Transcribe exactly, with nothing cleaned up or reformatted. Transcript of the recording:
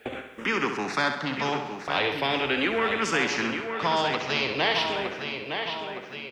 Beautiful fat people, I have founded a new organization called the National